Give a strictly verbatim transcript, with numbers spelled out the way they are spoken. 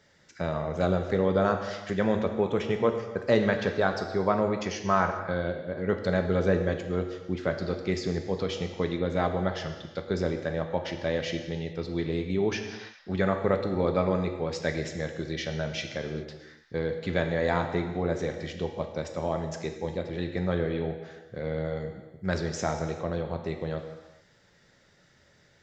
az ellenfél oldalán, és ugye mondtad Potosnyikot, tehát egy meccset játszott Jovanovics, és már rögtön ebből az egy meccsből úgy fel tudott készülni Potosnyik, hogy igazából meg sem tudta közelíteni a paksi teljesítményét az új légiós, ugyanakkor a túloldalon Nikolszt egész mérkőzésen nem sikerült kivenni a játékból, ezért is dobhatta ezt a harminckét pontját, és egyébként nagyon jó mezőny százaléka, nagyon hatékonyan